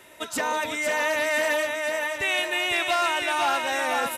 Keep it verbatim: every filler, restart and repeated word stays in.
चाहिए देने वाला है।